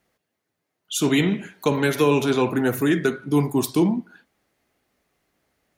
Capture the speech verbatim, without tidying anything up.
Sovint, com més dolç és el primer fruit d'un costum,